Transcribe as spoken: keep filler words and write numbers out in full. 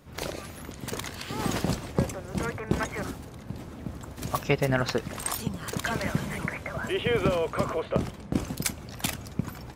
あ、携帯鳴らす。ディフューザーを確保した。